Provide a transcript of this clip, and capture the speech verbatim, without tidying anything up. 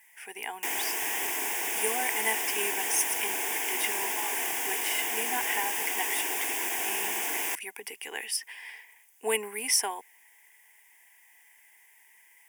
for the owners. Your N F T rests in your digital wallet, which may not have a connection to your name or any of your particulars. When resold,